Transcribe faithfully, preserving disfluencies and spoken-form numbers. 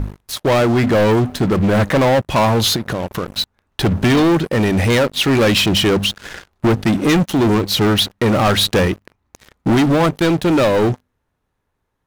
That's why we go to the Mackinac Policy Conference, to build and enhance relationships with the influencers in our state. We want them to know